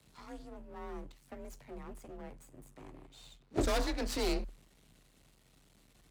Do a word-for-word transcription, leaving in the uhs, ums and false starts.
all you want for mispronouncing words in Spanish. So as you can see,